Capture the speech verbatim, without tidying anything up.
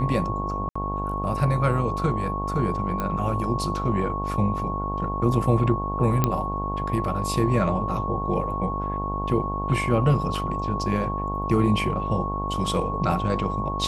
扁的骨头，然后它那块肉特别特别特别嫩，然后油脂特别丰富，就油脂丰富就不容易老，就可以把它切片，然后打火锅，然后就不需要任何处理，就直接丢进去，然后煮熟拿出来就很好吃。